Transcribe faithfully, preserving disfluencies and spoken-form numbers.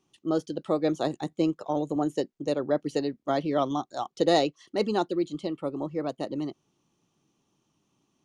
most of the programs, I, I think all of the ones that, that are represented right here on uh, today, maybe not the Region ten program. We'll hear about that in a minute.